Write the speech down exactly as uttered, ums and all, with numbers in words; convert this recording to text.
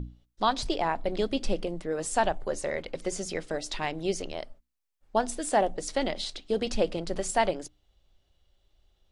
Launch the app and you'll be taken through a setup wizard if this is your first time using it. Once the setup is finished, you'll be taken to the settings.